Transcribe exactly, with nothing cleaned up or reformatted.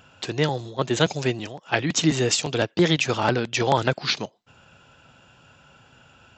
de néanmoins des inconvénients à l'utilisation de la péridurale durant un accouchement.